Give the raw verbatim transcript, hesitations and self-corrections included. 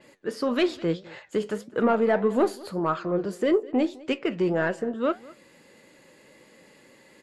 ist so wichtig, sich das immer wieder bewusst zu machen. Und es sind nicht dicke Dinger, es sind wirklich